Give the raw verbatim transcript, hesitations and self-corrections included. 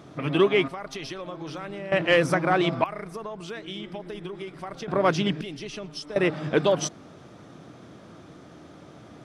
W drugiej kwarcie Zielonogórzanie zagrali bardzo dobrze i po tej drugiej kwarcie prowadzili pięćdziesiąt cztery do czterech.